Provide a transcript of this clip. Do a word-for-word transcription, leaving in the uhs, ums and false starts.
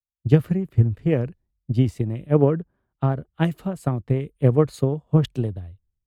Jafri Filmfare, ᱡᱤ ᱥᱤᱱᱮ award ᱟᱨ ᱟᱭᱯᱷᱟ ᱥᱟᱣᱛᱮ award show host ᱞᱮᱫᱟᱭ ᱾